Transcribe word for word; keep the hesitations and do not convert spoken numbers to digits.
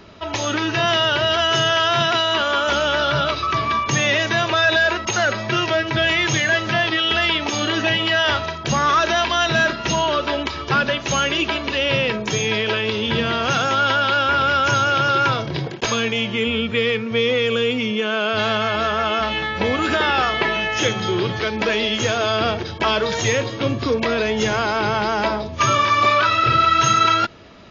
அருள் சேர்க்கும் குமரையா.